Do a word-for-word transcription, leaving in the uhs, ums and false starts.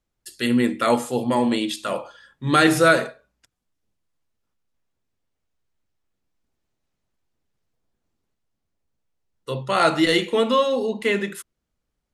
experimental formalmente e tal. Mas a, topado. E aí, quando o Kendrick